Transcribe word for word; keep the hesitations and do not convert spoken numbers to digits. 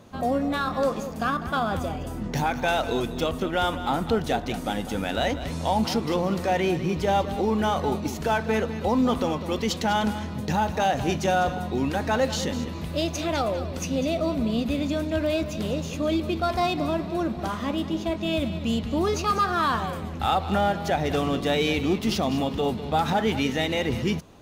ওড়না ও স্কার্ফ পাওয়া যায়। ঢাকা ও চট্টগ্রাম আন্তর্জাতিক বাণিজ্য মেলায় অংশগ্রহণকারী হিজাব, ওড়না ও স্কার্ফের অন্যতম প্রতিষ্ঠান ঢাকা হিজাব ওড়না কালেকশন। এছাড়াও ছেলে ও মেয়েদের জন্য রয়েছে শৈল্পিকতায় ভরপুর বাহারি টি শার্টের বিপুল সমাহার। আপনার চাহিদা অনুযায়ী রুচিসম্মত বাহারি ডিজাইনের হিজাব